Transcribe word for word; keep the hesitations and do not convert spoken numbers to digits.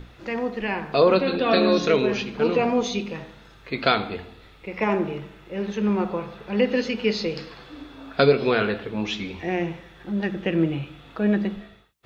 Tengo otra. Ahora otra tengo otra música, ¿no? Otra música. Que cambia. Que cambia. Eu disso non me acordo. A letra sí que sei. A ver como é a letra, como sigue. Eh, onde é que terminei? Coi non te...